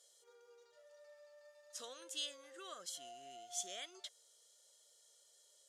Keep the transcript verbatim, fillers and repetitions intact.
从今若许闲